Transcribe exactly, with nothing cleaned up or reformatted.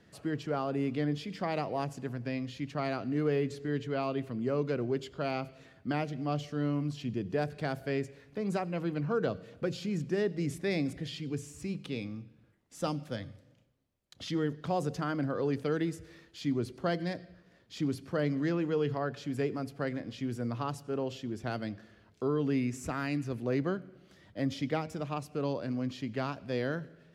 spirituality again, and she tried out lots of different things. She tried out New Age spirituality, from yoga to witchcraft, magic mushrooms. She did death cafes, things I've never even heard of. But she did these things because she was seeking something. She recalls a time in her early thirties. She was pregnant. She was praying really, really hard. She was eight months pregnant, and she was in the hospital. She was having early signs of labor. And she got to the hospital, and when she got there,